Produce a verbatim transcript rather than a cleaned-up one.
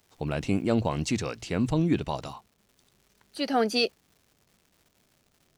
我们来听央广记者田方玉的报道。据统计，